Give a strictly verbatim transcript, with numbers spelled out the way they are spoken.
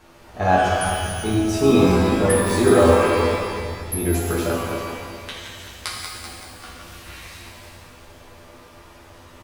at eighteen point zero meters per second.